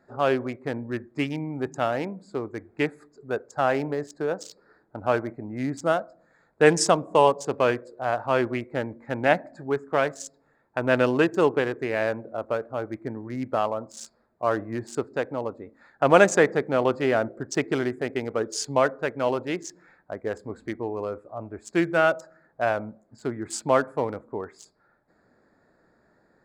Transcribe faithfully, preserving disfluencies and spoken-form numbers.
how we can redeem the time, so the gift that time is to us, and how we can use that. Then some thoughts about uh, how we can connect with Christ, and then a little bit at the end about how we can rebalance our use of technology. And when I say technology, I'm particularly thinking about smart technologies. I guess most people will have understood that. Um, so your smartphone, of course.